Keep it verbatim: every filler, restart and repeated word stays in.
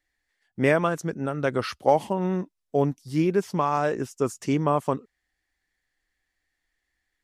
mehrmals miteinander gesprochen und jedes Mal ist das Thema von